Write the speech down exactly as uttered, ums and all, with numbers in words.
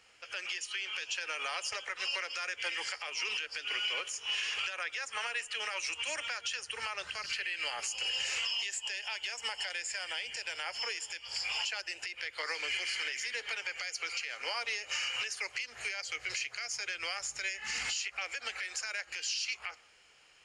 înghesuim pe celălalt, să-l apropiem cu răbdare pentru că ajunge pentru toți, dar aghiazma mare este un ajutor pe acest drum al întoarcerii noastre. Este aghiazma care se ia înainte de Neafro, este cea dintâi pe care o luăm în cursul unei zile, până pe paisprezece ianuarie, ne stropim cu ea, stropim și casele noastre și avem încredințarea că și